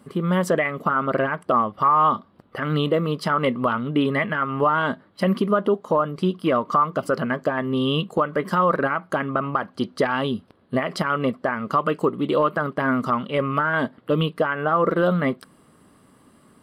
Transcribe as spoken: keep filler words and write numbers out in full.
ที่แม่แสดงความรักต่อพ่อทั้งนี้ได้มีชาวเน็ตหวังดีแนะนำว่าฉันคิดว่าทุกคนที่เกี่ยวข้องกับสถานการณ์นี้ควรไปเข้ารับการบำบัดจิตใจและชาวเน็ตต่างเข้าไปขุดวิดีโอต่างๆของเอมม่าโดยมีการเล่าเรื่องใน